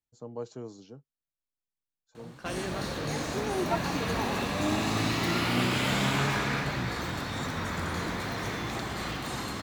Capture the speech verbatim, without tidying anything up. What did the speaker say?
Sen başla hızlıca. Sen... Kaleye bak.